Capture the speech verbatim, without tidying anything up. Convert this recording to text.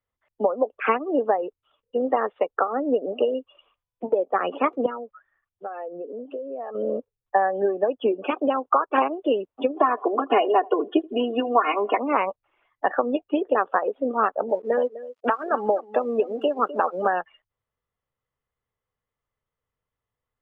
Mỗi một tháng như vậy, chúng ta sẽ có những cái đề tài khác nhau và những cái um, à, người nói chuyện khác nhau. Có tháng thì chúng ta cũng có thể là tổ chức đi du ngoạn chẳng hạn, à, không nhất thiết là phải sinh hoạt ở một nơi. Đó là một trong những cái hoạt động mà